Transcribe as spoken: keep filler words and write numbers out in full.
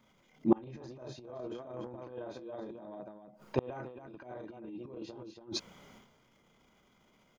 manifestazioa Euskal Konfederazioak eta baterak elkarrekin egingo izan zen.